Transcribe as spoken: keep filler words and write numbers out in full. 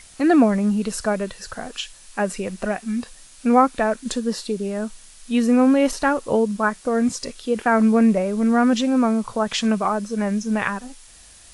In the morning he discarded his crutch, as he had threatened, and walked out to the studio, using only a stout old blackthorn stick he had found one day when rummaging among a collection of odds and ends in the attic.